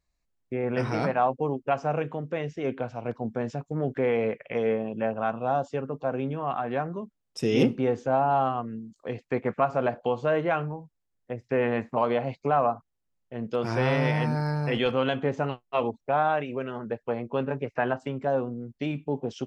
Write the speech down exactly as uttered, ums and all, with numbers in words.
que él es Ajá. liberado por un cazarrecompensa y el cazarrecompensa como que eh, le agarra cierto cariño a, a Django y Sí. empieza, mm, este, ¿qué pasa? La esposa de Django, este, todavía es esclava. Entonces en- Ah, ellos dos la empiezan a buscar y bueno, después encuentran que está en la finca de un tipo que es su